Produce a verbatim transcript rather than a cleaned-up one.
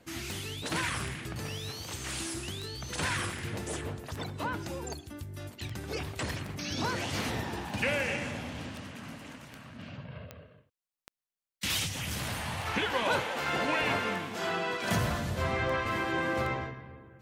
Hero wins!